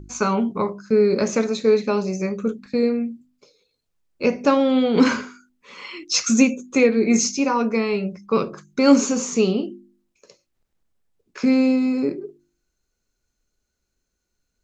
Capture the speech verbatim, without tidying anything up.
são ou que a certas coisas que elas dizem, porque é tão esquisito ter, existir alguém que, co- que pensa assim que